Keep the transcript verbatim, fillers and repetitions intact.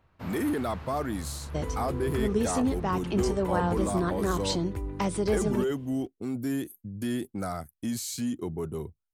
Releasing it back into the wild is not an option, as it is illegal.